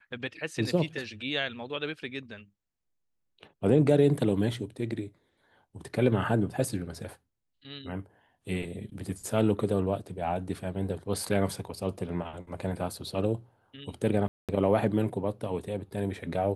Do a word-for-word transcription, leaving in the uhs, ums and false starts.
بتحس ان في بالظبط. تشجيع، الموضوع ده بيفرق جدا. بعدين الجري، انت لو ماشي وبتجري وبتتكلم مع حد ما بتحسش بمسافه. امم. تمام. إيه، بتتسلوا كده والوقت بيعدي، فاهم؟ انت بتبص تلاقي نفسك وصلت للمكان اللي انت عايز توصله، امم. وبترجع نفسك. لو واحد منكم بطأ او تعب، التاني بيشجعه.